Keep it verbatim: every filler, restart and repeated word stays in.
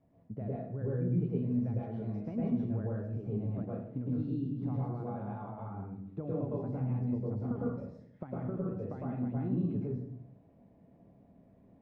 that where you've taken is actually an extension of where he's taken it, but you know, he, he talks a lot about um, don't focus on happiness, focus on purpose. Find purpose, find, find meaning, because